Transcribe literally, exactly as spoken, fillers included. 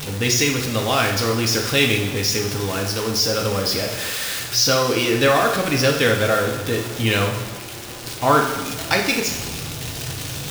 They say within the lines, or at least they're claiming they say within the lines. No one said otherwise yet. So there are companies out there that are, that, you know, aren't, I think it's,